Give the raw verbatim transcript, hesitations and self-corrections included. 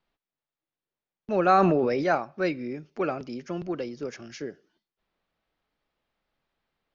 穆拉姆维亚位于布朗迪中部的一座城市。